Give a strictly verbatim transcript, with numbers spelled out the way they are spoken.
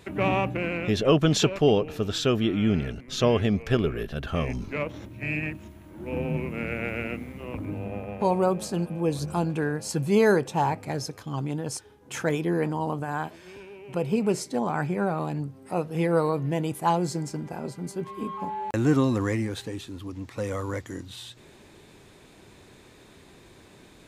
His open support for the Soviet Union saw him pilloried at home. Paul Robeson was under severe attack as a communist, traitor and all of that, but he was still our hero, and a hero of many thousands and thousands of people. A little, the radio stations wouldn't play our records.